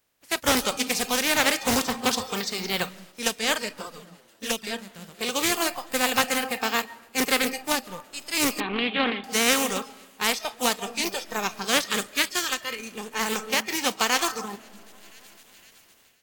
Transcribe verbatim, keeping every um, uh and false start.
Hace pronto y que se podrían haber hecho muchas cosas con ese dinero. Y lo peor de todo, lo peor de todo, que el gobierno de Cospedal va a tener que pagar entre veinticuatro y treinta millones de euros a estos cuatrocientos trabajadores a los que ha echado la cara y a los que ha tenido parados durante